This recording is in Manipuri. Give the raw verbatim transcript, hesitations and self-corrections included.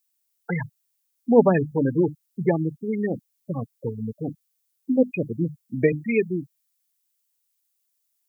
ꯑꯌꯥ ꯃꯣꯕꯥꯏꯜ ꯐꯣꯟ ꯑꯗꯨ ꯌꯥꯝꯅ ꯇꯣꯏꯅ ꯆꯥꯔꯖ ꯇꯧꯔꯕ ꯃꯇꯨꯡ ꯅꯠꯇ꯭ꯔꯕꯗꯤ ꯕꯦꯇ꯭ꯔꯤ ꯑꯗꯨ